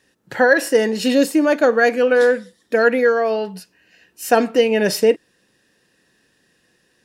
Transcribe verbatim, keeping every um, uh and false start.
person. She just seemed like a regular thirty-year-old something in a city.